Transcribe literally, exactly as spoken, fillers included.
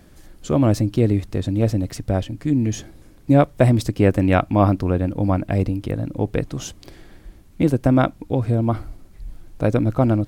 suomalaisen kieliyhteisön jäseneksi pääsyn kynnys ja vähemmistökielten ja maahantuleiden oman äidinkielen opetus. Miltä tämä ohjelma tai tämä kannanotto